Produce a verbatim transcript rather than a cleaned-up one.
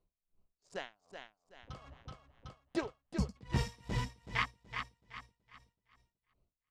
sound, sound, sound. Do it, do it.